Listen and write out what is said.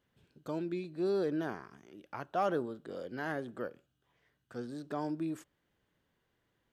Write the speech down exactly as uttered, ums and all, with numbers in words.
Gonna be good now. I thought it was good. Now it's great. Because it's gonna be